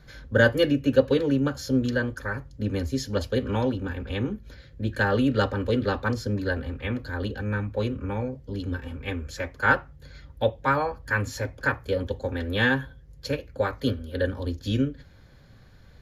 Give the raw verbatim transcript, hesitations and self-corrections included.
Beratnya di tiga koma lima sembilan karat, dimensi sebelas koma nol lima milimeter, dikali delapan koma delapan sembilan milimeter kali enam koma nol lima milimeter. Shape cut, opal concept cut ya untuk komennya, C coating ya, dan origin